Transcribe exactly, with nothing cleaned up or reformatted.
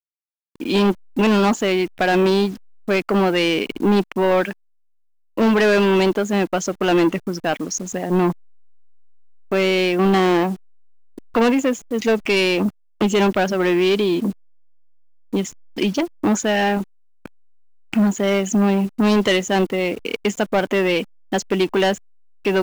y bueno, no sé, para mí fue como de, ni por un breve momento se me pasó por la mente juzgarlos, o sea, no. Fue una, como dices, es lo que hicieron para sobrevivir y, y, y ya, o sea, no sé, es muy, muy interesante esta parte de las películas que